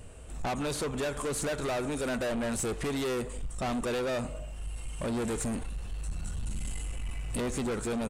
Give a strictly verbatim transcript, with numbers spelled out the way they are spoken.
आपने सब्जेक्ट को सिलेक्ट लाजमी करना टाइमलाइन से, फिर ये काम करेगा। और ये देखें एक ही झटके में